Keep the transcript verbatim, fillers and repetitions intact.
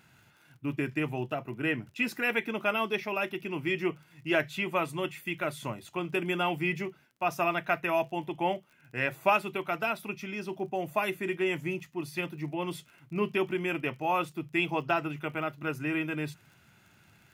do T T voltar pro Grêmio? Te inscreve aqui no canal, deixa o like aqui no vídeo e ativa as notificações. Quando terminar o vídeo, passa lá na K T O ponto com, é, faz o teu cadastro, utiliza o cupom Pfeiffer e ganha vinte por cento de bônus no teu primeiro depósito. Tem rodada de Campeonato Brasileiro ainda nesse...